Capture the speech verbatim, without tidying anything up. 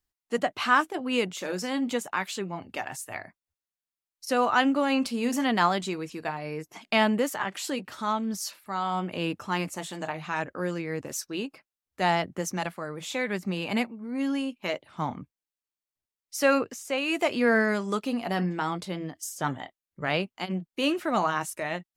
that the path that we had chosen just actually won't get us there. So I'm going to use an analogy with you guys. And this actually comes from a client session that I had earlier this week that this metaphor was shared with me, and it really hit home. So say that you're looking at a mountain summit, right? And being from Alaska,